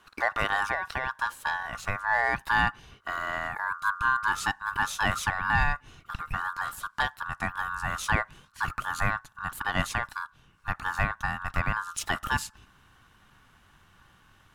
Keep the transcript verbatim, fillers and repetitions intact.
l'organisation qui a été faite, ça va être euh, au début de cette négociation-là, le Canada F I P E C, qui est une organisation qui représente, une fédération qui représente notamment les éducatrices.